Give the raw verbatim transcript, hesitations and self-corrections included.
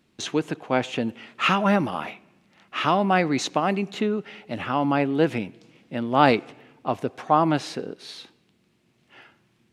with the question, how am I? How am I responding to and how am I living in light of the promises